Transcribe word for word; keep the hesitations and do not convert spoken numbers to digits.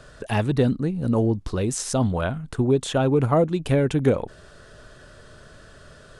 Evidently an old place somewhere to which I would hardly care to go.